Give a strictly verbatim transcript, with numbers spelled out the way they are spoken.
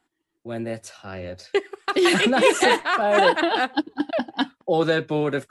when they're tired. And that's about it. Or they're bored of